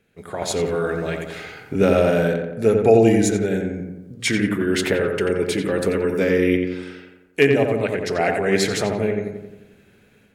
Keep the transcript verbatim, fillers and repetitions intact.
crossover and like the the bullies and then Judy Greer's character and the two guards, whatever, they end up in like a drag race or something.